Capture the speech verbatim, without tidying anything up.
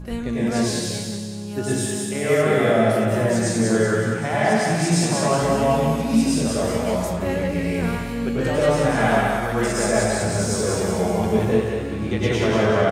this, this area in Tennessee where it has decent sidewalk, decent sidewalk, but it doesn't have great access necessarily along with it. You can get your way around.